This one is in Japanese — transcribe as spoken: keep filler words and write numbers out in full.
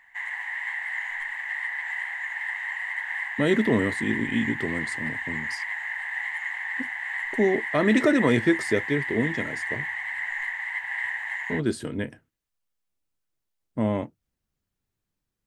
まあ、いると思います。いる、いると思います。思います。こう、アメリカでも エフエックス やってる人多いんじゃないですか？そうですよね。あ